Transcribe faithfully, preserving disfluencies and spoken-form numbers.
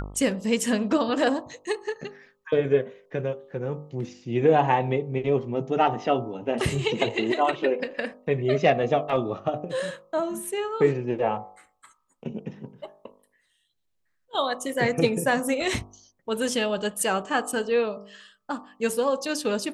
减肥成功了。对对，可能可能补习的还没没有什么多大的效果，但是减肥倒是很明显的效果，好笑。会是这样。那我其实还挺伤心，因为我之前我的脚踏车就啊，有时候就除了去